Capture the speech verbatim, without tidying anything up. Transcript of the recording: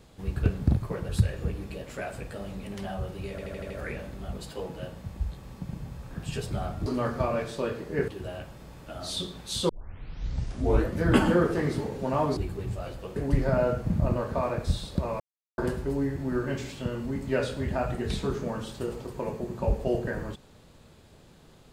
We couldn't, of course, they said, well, you get traffic going in and out of the area, and I was told that it's just not. The narcotics, like, if do that. Um, so, so well, there, there are things, when I was legally advised, but we had a narcotics uh, that we, we were interested in. We, yes, we'd have to get search warrants to, to put up what we call pole cameras.